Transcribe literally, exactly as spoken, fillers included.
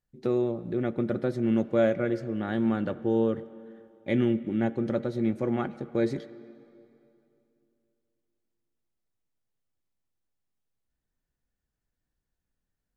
de una contratación uno puede realizar una demanda por, en un- una contratación informal, se puede decir.